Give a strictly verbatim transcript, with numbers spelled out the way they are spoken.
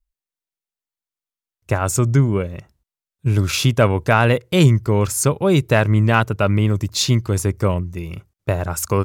Caso due. L'uscita vocale è in corso o è terminata da meno di cinque secondi. Per ascoltare